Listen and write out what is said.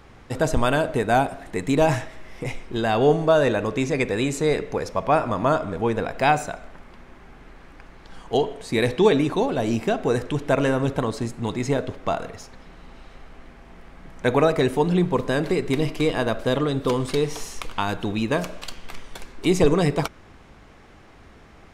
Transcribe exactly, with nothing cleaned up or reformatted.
Esta semana te da, te tira la bomba de la noticia que te dice, pues papá, mamá, me voy de la casa. O si eres tú el hijo, la hija, puedes tú estarle dando esta noticia a tus padres. Recuerda que el fondo es lo importante, tienes que adaptarlo entonces a tu vida. Y si algunas de estas